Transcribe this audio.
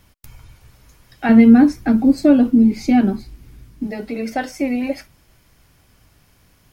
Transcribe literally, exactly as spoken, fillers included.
Además acusó a los milicianos de utilizar civiles